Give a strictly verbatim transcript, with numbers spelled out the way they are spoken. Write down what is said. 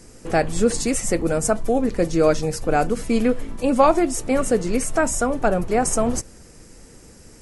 O secretário de Justiça e Segurança Pública, Diógenes Curado Filho, envolve a dispensa de licitação para ampliação do